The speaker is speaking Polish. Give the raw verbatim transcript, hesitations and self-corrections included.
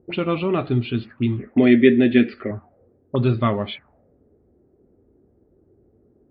przerażona tym wszystkim, moje biedne dziecko, odezwała się.